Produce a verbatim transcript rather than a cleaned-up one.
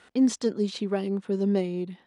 Instantly she rang for the maid.